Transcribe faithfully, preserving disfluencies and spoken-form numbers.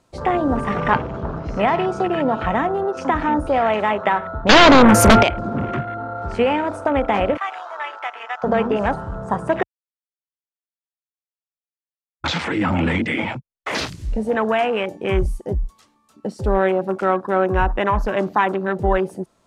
シュタインの作家メアリー・シェリーの波乱に満ちた半生を描いたメアリーのすべて、主演を務めたエル・ファリングのインタビューが届いています。早速。For a young lady. Because in a way it is a, a story of a girl growing up and also in finding her voice.